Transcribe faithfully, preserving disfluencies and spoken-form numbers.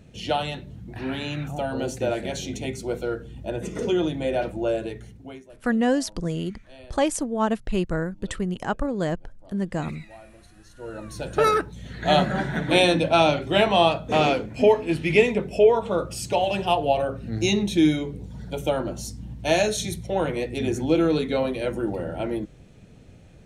giant green How thermos that I guess she takes with her, and it's clearly made out of lead. It weighs like For nosebleed, place a wad of paper between the upper lip and the gum. I'm um, and uh, Grandma uh, pour, is beginning to pour her scalding hot water mm-hmm. into the thermos. As she's pouring it, it is literally going everywhere. I mean.